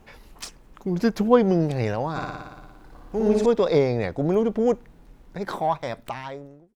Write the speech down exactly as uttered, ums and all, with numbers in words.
กูจะช่วยมึงไงแล้วอ่ะมึงไม่ช่วยตัวเองเนี่ยกูไม่รู้จะพูดให้คอแหบตาย